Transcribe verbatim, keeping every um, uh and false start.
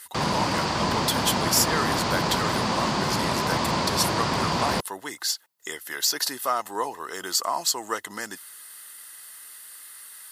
Corona, a potentially serious bacterial lung disease that can disrupt your life for weeks. If you're sixty-five or older, it is also recommended